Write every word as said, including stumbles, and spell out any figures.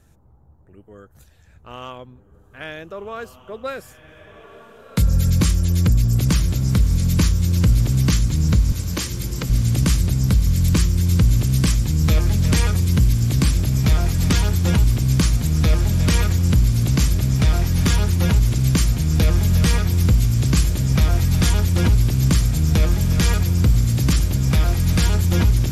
Blue work. Um, and otherwise, God bless.